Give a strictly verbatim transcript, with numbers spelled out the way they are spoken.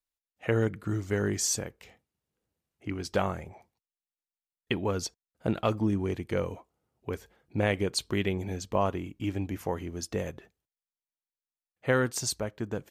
Herod grew very sick. He was dying. It was an ugly way to go, with maggots breeding in his body even before he was dead. Herod suspected that